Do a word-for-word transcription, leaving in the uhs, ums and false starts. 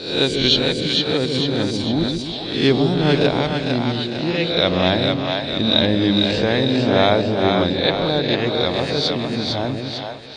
Das beschreibt die Situation ganz gut. Wir waren heute Abend nämlich direkt am Main in einem kleinen Laden, wo man Äppler direkt am Wasser schmecken kann.